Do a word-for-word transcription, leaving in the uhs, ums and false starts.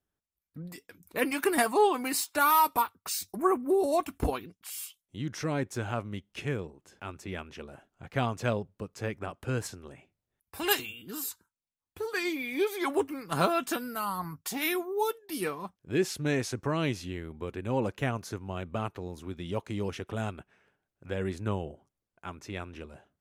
And you can have all of my Starbucks reward points. You tried to have me killed, Auntie Angela. I can't help but take that personally. Please? Please, you wouldn't hurt an auntie, would you? This may surprise you, but in all accounts of my battles with the Yokioshi clan, there is no Auntie Angela.